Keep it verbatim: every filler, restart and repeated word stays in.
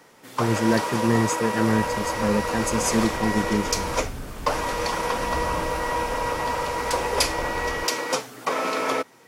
He was elected Minister Emeritus by the Kansas City congregation.